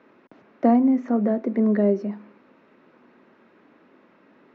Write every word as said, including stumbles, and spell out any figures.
тайные солдаты бенгази